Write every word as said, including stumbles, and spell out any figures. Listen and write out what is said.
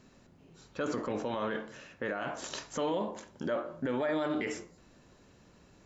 Just to confirm ah wait wait ah so the the white one is